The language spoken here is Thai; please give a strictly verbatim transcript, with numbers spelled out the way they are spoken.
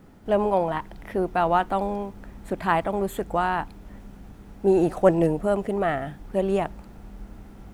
เริ่มงงละคือแปลว่าต้องสุดท้ายต้องรู้สึกว่ามีอีกคนหนึ่งเพิ่มขึ้นมาเพื่อเรียก